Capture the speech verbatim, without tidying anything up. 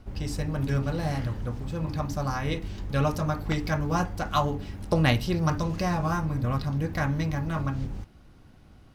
พรีเซนต์เหมือนเดิมนั่นแหละเดี๋ยวเดี๋ยวกูช่วยมึงทำสไลด์เดี๋ยวเราจะมาคุยกันว่าจะเอาตรงไหนที่มันต้องแก้บ้างมึงเดี๋ยวเราทำด้วยกันไม่งั้นน่ะมัน